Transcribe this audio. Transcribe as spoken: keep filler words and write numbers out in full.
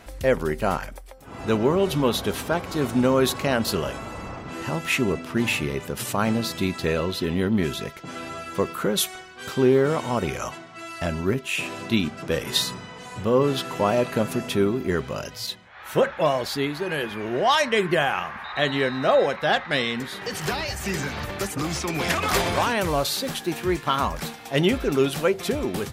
every time. The world's most effective noise canceling helps you appreciate the finest details in your music for crisp, clear audio and rich, deep bass. Bose Quiet Comfort two earbuds. Football season is winding down, and you know what that means. It's diet season. Let's lose some weight. Come on. Ryan lost sixty-three pounds, and you can lose weight too with